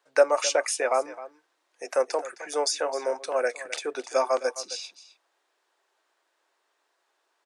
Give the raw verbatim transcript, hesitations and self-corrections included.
Dharmakshakseram est un temple plus ancien remontant à la culture de Dvaravati.